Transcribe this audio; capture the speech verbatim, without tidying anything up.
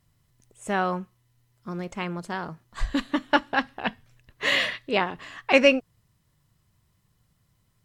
So only time will tell. Yeah, I think